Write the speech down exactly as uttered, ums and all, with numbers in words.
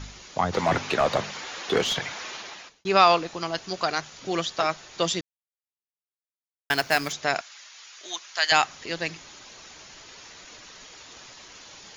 maitomarkkinoita työssäni. Kiva oli, kun olet mukana. Kuulostaa tosi aina tämmöistä uutta ja jotenkin